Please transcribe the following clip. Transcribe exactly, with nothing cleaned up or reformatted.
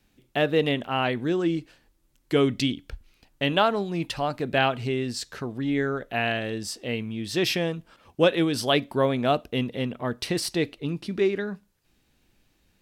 Evan and I really go deep and not only talk about his career as a musician, what it was like growing up in an artistic incubator,